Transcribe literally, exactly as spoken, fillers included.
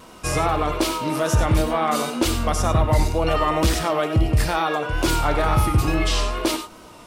Zala, investe a me vala, passare a vampone va non cava di cala, agafi Gucci.